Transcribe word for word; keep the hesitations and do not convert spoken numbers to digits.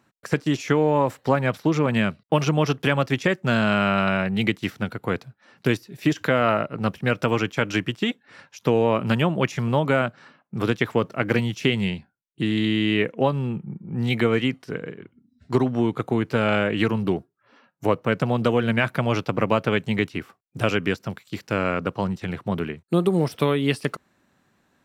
Кстати, еще в плане обслуживания, он же может прямо отвечать на негатив на какой-то. То есть фишка, например, того же ChatGPT, что на нем очень много вот этих вот ограничений, и он не говорит грубую какую-то ерунду. Вот, поэтому он довольно мягко может обрабатывать негатив, даже без там каких-то дополнительных модулей. Ну, думаю, что если